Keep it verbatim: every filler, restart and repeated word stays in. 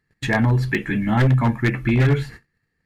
Channels between nine concrete piers.